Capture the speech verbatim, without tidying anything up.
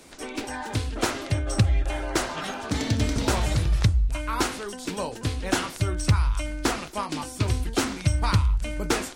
I search low and I search high, trying to find myself a cutie pie, but there's